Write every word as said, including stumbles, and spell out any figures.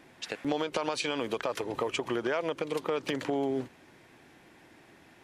Momentan mașina nu e dotată cu cauciucurile de iarnă pentru că timpul